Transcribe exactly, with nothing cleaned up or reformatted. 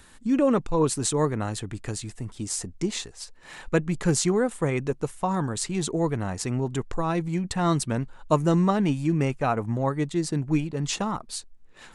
You don't oppose this organizer because you think he's seditious, but because you're afraid that the farmers he is organizing will deprive you townsmen of the money you make out of mortgages and wheat and shops.